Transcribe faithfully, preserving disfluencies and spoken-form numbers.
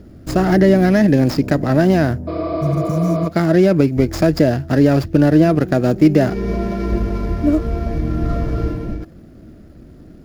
Tak ada yang aneh dengan sikap anaknya. Bertanya apakah Arya baik-baik saja. Arya sebenarnya berkata tidak. Loh,